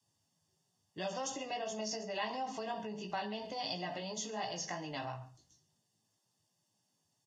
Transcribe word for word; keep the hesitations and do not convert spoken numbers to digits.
Los dos primeros meses del año fueron principalmente en la península escandinava.